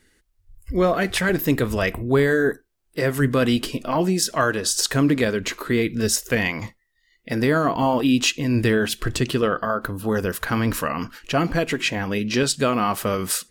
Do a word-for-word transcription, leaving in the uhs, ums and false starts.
Well, I try to think of like where everybody came, all these artists come together to create this thing, and they are all each in their particular arc of where they're coming from. John Patrick Shanley just got off of